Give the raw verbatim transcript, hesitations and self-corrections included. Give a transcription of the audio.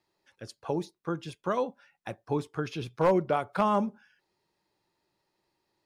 That's Post Purchase Pro at post purchase pro dot com.